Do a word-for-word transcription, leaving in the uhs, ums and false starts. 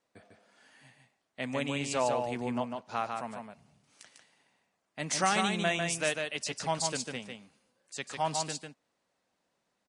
and when he is old, he will not depart from it. And training means that it's a constant thing. It's a constant